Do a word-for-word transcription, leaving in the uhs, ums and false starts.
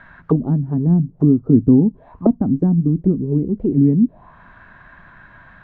Công an Hà Nam vừa khởi tố, bắt tạm giam đối tượng Nguyễn Thị Luyến,